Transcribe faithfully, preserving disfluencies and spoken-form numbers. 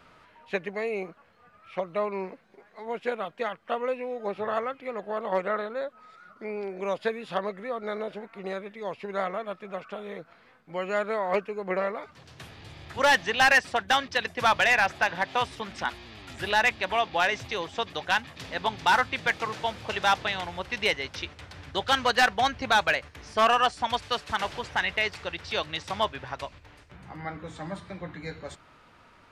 से सटडाउन अवश्य राति आठटा बेले जो घोषणा है टे लोक मैंने हईराण हेले ग्रोसरी सामग्री अन्य सब किणवे असुविधा है राति दसटा बजार में अहेतुक भिड़ है। पूरा जिले में सटडाउन चलता बेले रास्ता घाट सुनसान जिले में केवल बयालीस टी औषध दुकान एवं बारह पेट्रोल पंप खोलने अनुमति दी जाएगी। दुकान बजार बंद थिबा बेले सहरर समस्त स्थान को सानिटाइज करिछि अग्निशम विभाग। हम मान को समस्त को टिके